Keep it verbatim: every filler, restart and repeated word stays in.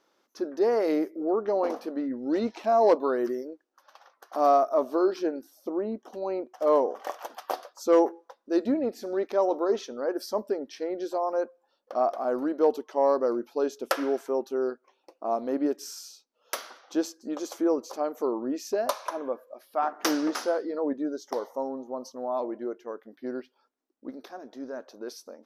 Today, we're going to be recalibrating uh, a version three point oh. So they do need some recalibration, right? If something changes on it, uh, I rebuilt a carb, I replaced a fuel filter, uh, maybe it's just, you just feel it's time for a reset, kind of a, a factory reset. You know, we do this to our phones once in a while, we do it to our computers. We can kind of do that to this thing.